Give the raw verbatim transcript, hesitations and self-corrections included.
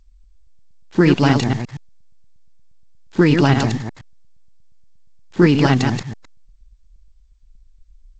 Friedlander. Friedlander. Friedlander.